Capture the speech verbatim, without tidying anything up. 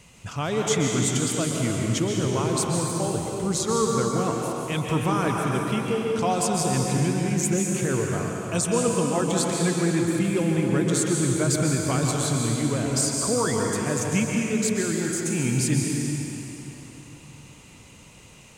High achievers just like you enjoy their lives more fully, preserve their wealth, and provide for the people, causes, and communities they care about. As one of the largest integrated fee-only registered investment advisors in the U S, Corient has deeply experienced teams in